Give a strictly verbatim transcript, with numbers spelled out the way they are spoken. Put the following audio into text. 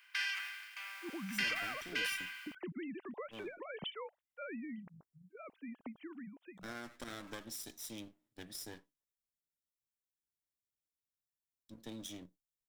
Isso. Ah, tá. Deve ser. Sim, deve ser. Entendi.